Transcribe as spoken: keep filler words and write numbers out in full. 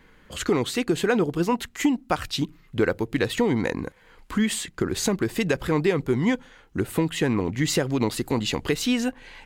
Lorsque l'on sait que cela ne représente qu'une partie de la population humaine, plus que le simple fait d'appréhender un peu mieux le fonctionnement du cerveau dans ces conditions précises,